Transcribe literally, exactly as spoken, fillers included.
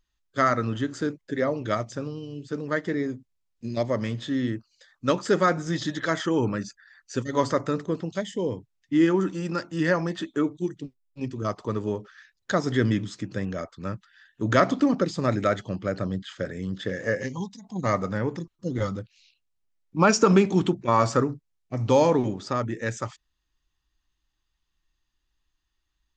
Cara, no dia que você criar um gato, você não, você não vai querer novamente. Não que você vá desistir de cachorro, mas você vai gostar tanto quanto um cachorro. E eu e, na- e realmente eu curto muito gato quando eu vou em casa de amigos que tem gato, né? O gato tem uma personalidade completamente diferente, é, é é outra parada, né? Outra pegada. Mas também curto pássaro, adoro, sabe, essa